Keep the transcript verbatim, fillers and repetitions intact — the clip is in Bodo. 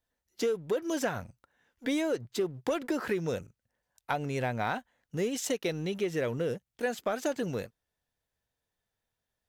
जोबोद मोजां! बेयो जोबोद गोख्रैमोन। आंनि रांआ नै सेकेन्डनि गेजेरावनो ट्रेन्सफार जादोंमोन।